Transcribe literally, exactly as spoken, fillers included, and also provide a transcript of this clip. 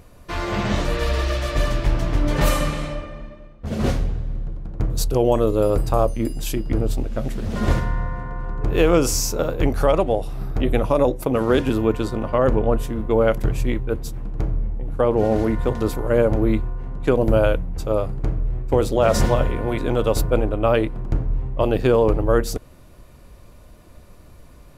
Still one of the top sheep units in the country. It was uh, incredible. You can hunt from the ridges, which isn't hard, but once you go after a sheep, it's incredible. When we killed this ram, we killed him at uh, for his last light, and we ended up spending the night on the hill in emergency.